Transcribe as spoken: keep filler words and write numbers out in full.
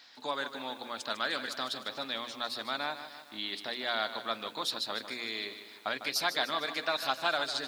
A ver cómo, cómo está el Madrid. Hombre, estamos empezando, llevamos una semana y está ahí acoplando cosas, a ver qué, a ver qué saca, ¿no? A ver qué tal Hazard, a ver si se